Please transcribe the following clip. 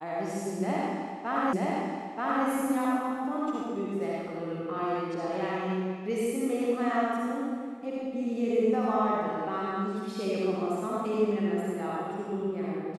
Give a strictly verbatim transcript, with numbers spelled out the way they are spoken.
resimde. Ben de, ben resim yapmaktan çok büyük zevk alırım ayrıca. Yani resim benim hayatımın hep bir yerinde vardır. Ben hiçbir şey yapamasam elimle mesela oturduğum yerde